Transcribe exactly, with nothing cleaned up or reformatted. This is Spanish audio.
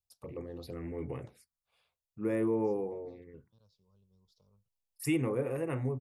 por lo menos eran muy buenas. Luego, Sí, las primeras igual y me gustaron. sí, no, eran muy